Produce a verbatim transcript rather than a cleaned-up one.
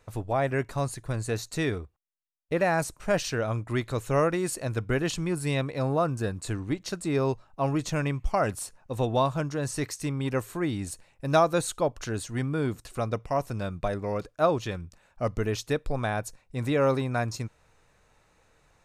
of wider consequences too. It adds pressure on Greek authorities and the British Museum in London to reach a deal on returning parts of a one hundred sixty meter frieze and other sculptures removed from the Parthenon by Lord Elgin, a British diplomat in the early nineteenth century.